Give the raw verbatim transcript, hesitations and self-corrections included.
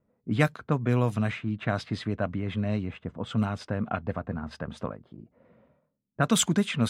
jak to bylo v naší části světa běžné ještě v osmnáctém a devatenáctém století. Tato skutečnost